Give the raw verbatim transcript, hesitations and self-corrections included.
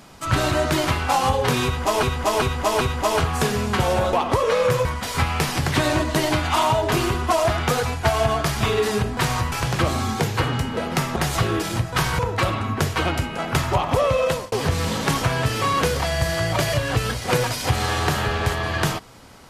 Could've been all we hope, hope, hope, hoped and more. Wahoo! Could've been all we hope, but for you. Wahoo!